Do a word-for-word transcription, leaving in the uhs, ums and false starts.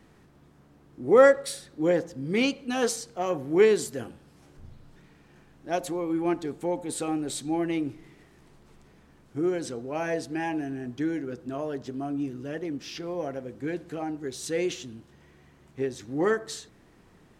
works with meekness of wisdom. That's what we want to focus on this morning. Who is a wise man and endued with knowledge among you? Let him show out of a good conversation his works